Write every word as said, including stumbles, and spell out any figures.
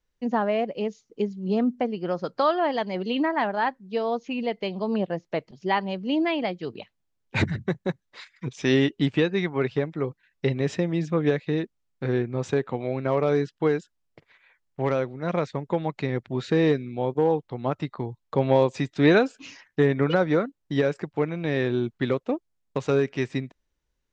sin saber es, es bien peligroso. Todo lo de la neblina, la verdad, yo sí le tengo mis respetos. La neblina y la lluvia. Sí, y fíjate que, por ejemplo, en ese mismo viaje, eh, no sé, como una hora después, por alguna razón como que me puse en modo automático, como si estuvieras en un avión y ya ves que ponen el piloto, o sea, de que si